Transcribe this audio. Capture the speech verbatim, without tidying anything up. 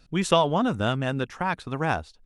We saw one of them and the tracks of the rest.